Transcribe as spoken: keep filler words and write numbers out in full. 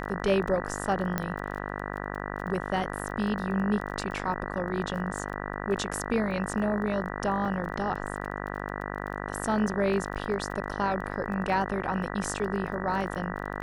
The day broke suddenly, with that speed unique to tropical regions, which experience no real dawn or dusk. The sun's rays pierced the cloud curtain gathered on the easterly horizon,